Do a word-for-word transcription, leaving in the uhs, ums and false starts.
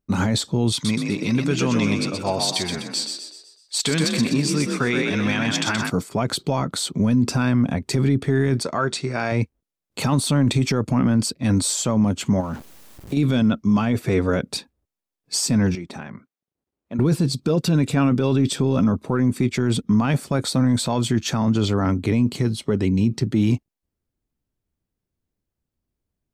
High schools meet the individual needs of all students. Students can easily create and manage time for flex blocks, win time, activity periods, R T I, counselor and teacher appointments, and so much more. Even my favorite, Synergy Time. And with its built-in accountability tool and reporting features, MyFlexLearning solves your challenges around getting kids where they need to be